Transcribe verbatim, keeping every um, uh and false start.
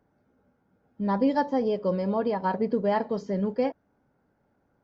Nabigatzaileko memoria garbitu beharko zenuke?